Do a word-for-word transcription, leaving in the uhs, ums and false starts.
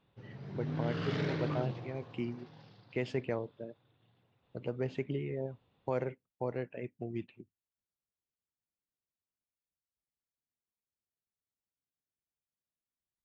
But part two में वो बता दिया कि कैसे क्या होता है। मतलब बेसिकली ये हॉरर हॉरर टाइप मूवी थी।